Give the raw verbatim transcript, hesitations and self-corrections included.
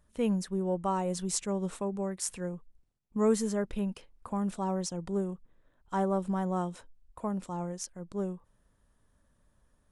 Things we will buy as we stroll the faubourgs through. Roses are pink, cornflowers are blue. I love my love, cornflowers are blue.